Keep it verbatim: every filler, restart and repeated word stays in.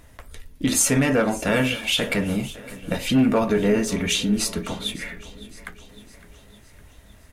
Ils s'aimaient davantage, chaque année, la fine Bordelaise et le chimiste Pansu.